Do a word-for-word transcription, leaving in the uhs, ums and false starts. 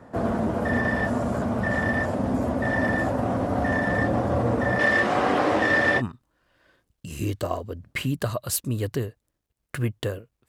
एतावत् भीतः अस्मि यत् ट्विट्टर्,